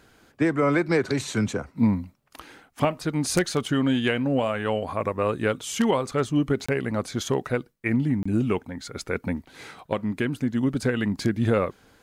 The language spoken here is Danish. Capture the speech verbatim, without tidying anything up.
Det er blevet lidt mere trist, synes jeg. Mm. Frem til den seksogtyvende januar i år har der været i alt syvoghalvtreds udbetalinger til såkaldt endelig nedlukningserstatning. Og den gennemsnitlige udbetaling til de her